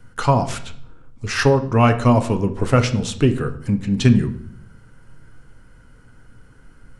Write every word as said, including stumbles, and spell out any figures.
coughed, the short, dry cough of the professional speaker, and continued.